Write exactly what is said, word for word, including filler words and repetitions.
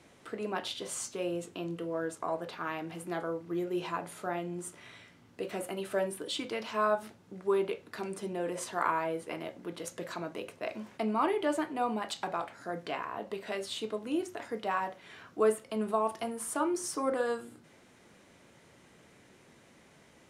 pretty much just stays indoors all the time, has never really had friends, because any friends that she did have would come to notice her eyes and it would just become a big thing. And Manu doesn't know much about her dad because she believes that her dad was involved in some sort of